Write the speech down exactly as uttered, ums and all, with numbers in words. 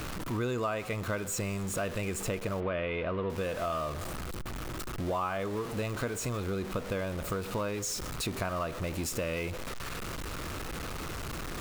really like end credit scenes. I think it's taken away a little bit of why the end credit scene was really put there in the first place, to kind of like make you stay